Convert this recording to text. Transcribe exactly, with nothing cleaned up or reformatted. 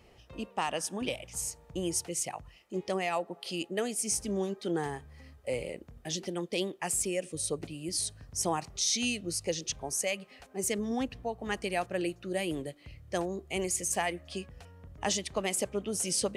e para as mulheres, em especial. Então é algo que não existe muito na... É, a gente não tem acervo sobre isso, são artigos que a gente consegue, mas é muito pouco material para leitura ainda. Então é necessário que a gente comece a produzir sobre